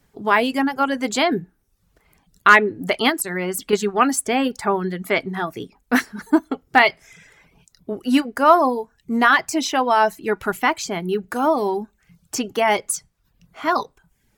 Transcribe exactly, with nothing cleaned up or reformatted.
why are you going to go to the gym? I'm the answer is because you want to stay toned and fit and healthy. But you go not to show off your perfection. You go to get help.